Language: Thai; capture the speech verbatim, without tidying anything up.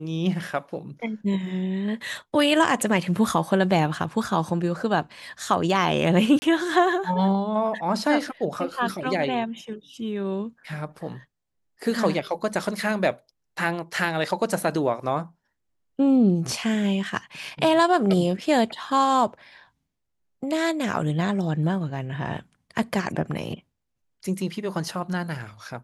งี้ครับผมอ่าอุ๊ยเราอาจจะหมายถึงภูเขาคนละแบบค่ะภูเขาของบิวคือแบบเขาใหญ่อะไรอย่างเงี้ยค่ะอ๋ออ๋อใช่แบบครับผมเขาคืไปพัอเขาใหญ่ กโรงแรมชิลครับผมคือๆค่ะเขาใหญ่เขาก็จะค่อนข้างแบบทางทางอะไรเขาก็จะสะดวกเนาะอืมใช่ค่ะเอะแล้วแบบนี้ครับพี่เอิร์ธชอบหน้าหนาวหรือหน้าร้อนมากกว่ากันนะคะอากาศแบบไหนจริงๆพี่เป็นคนชอบหน้าหนาวครับ